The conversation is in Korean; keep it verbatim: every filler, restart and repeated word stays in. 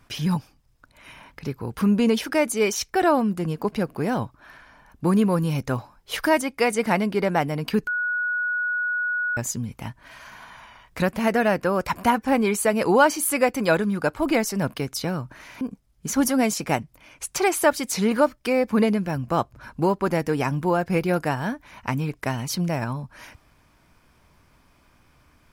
비용, 그리고 붐비는 휴가지의 시끄러움 등이 꼽혔고요. 뭐니 뭐니 해도 휴가지까지 가는 길에 만나는 교통이었습니다. 그렇다 하더라도 답답한 일상의 오아시스 같은 여름휴가 포기할 수는 없겠죠. 소중한 시간, 스트레스 없이 즐겁게 보내는 방법, 무엇보다도 양보와 배려가 아닐까 싶나요.